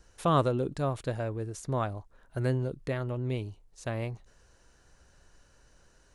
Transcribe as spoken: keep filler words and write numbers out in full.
Father looked after her with a smile, and then looked down on me, saying,